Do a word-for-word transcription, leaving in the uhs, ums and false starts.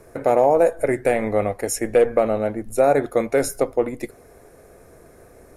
Le parole ritengono che si debbano analizzare il contesto politico